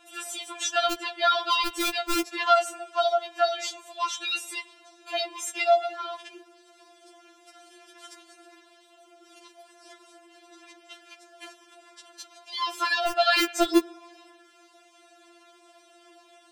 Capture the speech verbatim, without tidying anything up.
Sie verstanden die Arbeit zu der multilassen parlamentarischen Vorstöße Kenntnis genommen haben. Wir verarbeiten